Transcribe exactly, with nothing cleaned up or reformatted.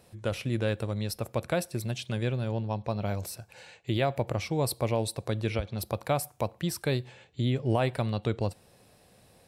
дошли до этого места в подкасте, значит, наверное, он вам понравился. И я попрошу вас, пожалуйста, поддержать нас подкаст подпиской и лайком на той платформе.